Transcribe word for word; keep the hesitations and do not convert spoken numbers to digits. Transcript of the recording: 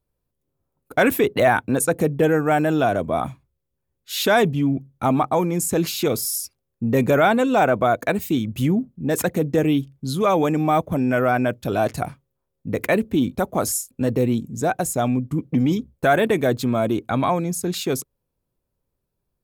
Ƙarfe ɗaya na tsakar daren ranar Laraba, sha biyu a ma'aunin Celsius. Daga ranar Laraba ƙarfe biyu na tsakar dare zuwa wani makon na ranar Talata, da ƙarfe takwas na dare za a samu ɗumi tare da gajimare a ma'aunin Celsius.